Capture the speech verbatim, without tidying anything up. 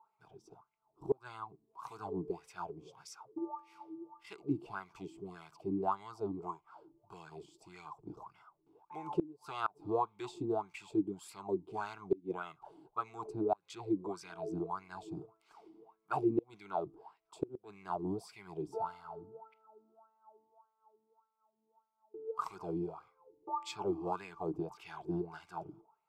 میرزه خودم خودم رو بهتر میشناسم. خیلی کم پیش میاد که نمازم رو با اشتیاق بخونم. ممکنه ساعتها بشینم پیش دوستام و گرم بگیرم و متوجه گذر زمان نشم، ولی نمیدونم چرا به نماز که میرسم خدایا چرا حال عبادت کردن ندارم.